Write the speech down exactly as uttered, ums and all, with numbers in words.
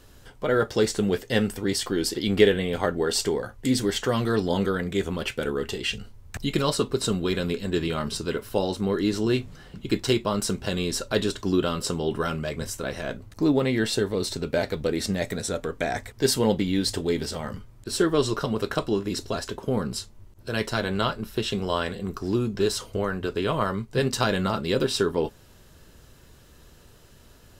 but I replaced them with M three screws that you can get at any hardware store. These were stronger, longer, and gave a much better rotation. You can also put some weight on the end of the arm so that it falls more easily. You could tape on some pennies. I just glued on some old round magnets that I had. Glue one of your servos to the back of Buddy's neck and his upper back. This one will be used to wave his arm. The servos will come with a couple of these plastic horns. Then I tied a knot in fishing line and glued this horn to the arm, then tied a knot in the other servo.